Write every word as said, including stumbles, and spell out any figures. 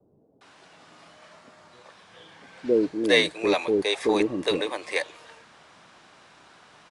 Đây cũng là, Đây cũng là một cây phôi tương đối hoàn thiện.